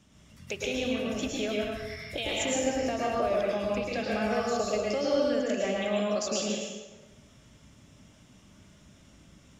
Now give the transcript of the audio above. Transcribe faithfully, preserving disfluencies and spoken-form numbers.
pequeño municipio eh, ha sido afectado por el conflicto armado, sobre todo desde el año dos mil.